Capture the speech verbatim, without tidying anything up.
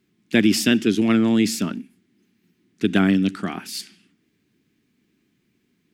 that he sent his one and only son to die on the cross.